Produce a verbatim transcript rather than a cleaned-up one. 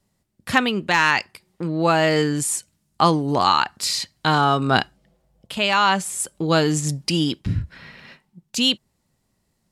coming back was a lot. Um, chaos was deep, deep